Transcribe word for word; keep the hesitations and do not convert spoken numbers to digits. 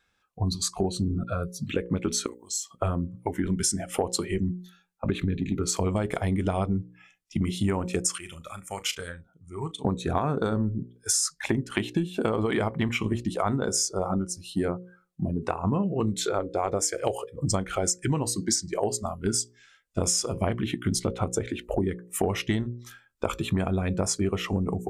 unseres großen äh, Black Metal Zirkus ähm, irgendwie so ein bisschen hervorzuheben, habe ich mir die liebe Solveig eingeladen, die mir hier und jetzt Rede und Antwort stellen wird. Und ja, ähm, es klingt richtig, also ihr habt nehmt schon richtig an, es äh, handelt sich hier um eine Dame. Und äh, da das ja auch in unseren Kreisen immer noch so ein bisschen die Ausnahme ist, dass äh, weibliche Künstler tatsächlich Projekten vorstehen, dachte ich mir, allein das wäre schon irgendwo